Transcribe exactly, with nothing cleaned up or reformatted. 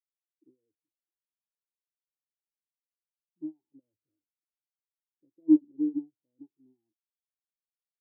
فنحن